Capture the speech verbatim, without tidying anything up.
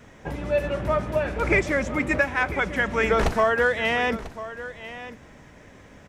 He landed a front flip. Okay, sure. So we did the half pipe trampoline. Goes Carter and. Goes Carter and.